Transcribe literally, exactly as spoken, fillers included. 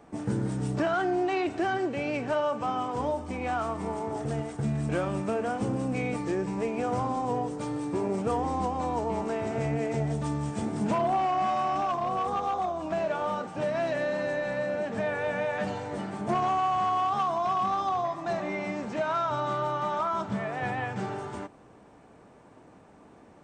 ठंडी ठंडी हवाओं की आहों में, रंग बिरंगी तितलियों फूलों में, वो मेरा दिल है, वो मेरी जान है।